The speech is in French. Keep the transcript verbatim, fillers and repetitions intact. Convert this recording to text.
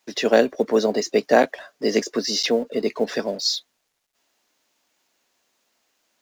Culturel proposant des spectacles, des expositions et des conférences.